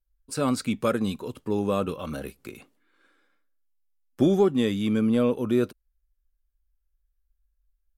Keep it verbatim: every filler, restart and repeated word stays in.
Oceánský parník odplouvá do Ameriky. Původně jím měl odjet